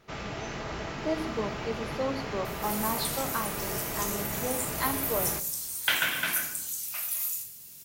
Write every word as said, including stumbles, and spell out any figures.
This book is a source book on magical items, amulets, and quirks.